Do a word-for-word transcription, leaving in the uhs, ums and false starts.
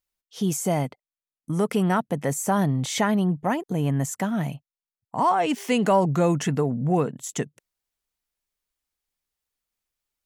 he said, looking up at the sun shining brightly in the sky. I think I'll go to the woods to